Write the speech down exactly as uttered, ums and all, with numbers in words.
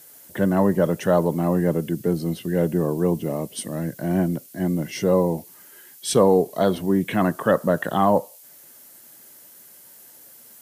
okay, now we got to travel. Now we got to do business. We got to do our real jobs, right? And and the show. So as we kind of crept back out,